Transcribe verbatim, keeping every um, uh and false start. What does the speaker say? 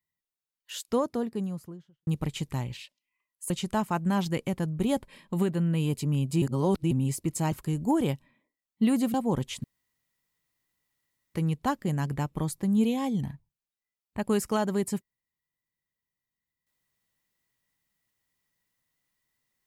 Что только не услышишь, не прочитаешь. Сочетав однажды этот бред, выданный этими диглотами и специальной горе, люди вговорочны. Это не так иногда просто нереально. Такое складывается в